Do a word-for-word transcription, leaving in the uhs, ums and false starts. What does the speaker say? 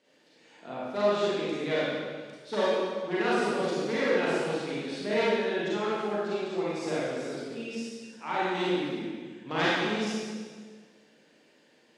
Uh, fellowshipping together. So we're not supposed to fear, we're not supposed to be dismayed. And then in John fourteen twenty-seven, it says, peace I leave with you. My peace